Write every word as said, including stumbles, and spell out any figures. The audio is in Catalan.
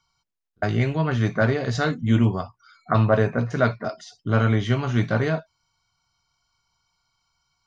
La llengua majoritària és el ioruba, amb varietats dialectals. La religió majoritària